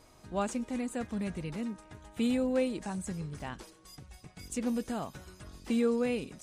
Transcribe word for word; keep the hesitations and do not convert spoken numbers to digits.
워싱턴에서 보내드리는 브이오에이 방송입니다. 지금부터 브이오에이